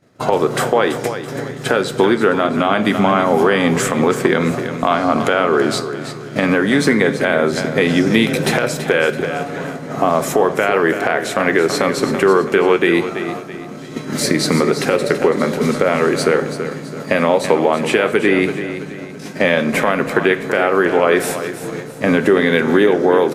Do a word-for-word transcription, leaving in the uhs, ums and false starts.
called a TWITE, which has, believe it or not, ninety mile range from lithium-ion batteries, and they're using it as a unique test bed uh, for battery packs, trying to get a sense of durability. You see some of the test equipment in the batteries there, and also longevity, and trying to predict battery life, and they're doing it in real-world